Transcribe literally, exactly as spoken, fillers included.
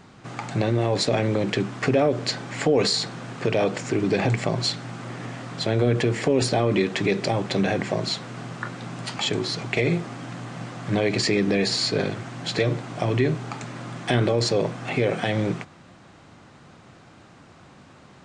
And then also I'm going to put out force put out through the headphones. So I'm going to force the audio to get out on the headphones. Choose OK. And now you can see there's uh, still audio. And also here I'm